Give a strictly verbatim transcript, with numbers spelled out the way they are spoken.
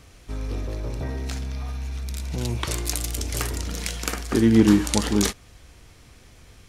Перевірю їх можливість.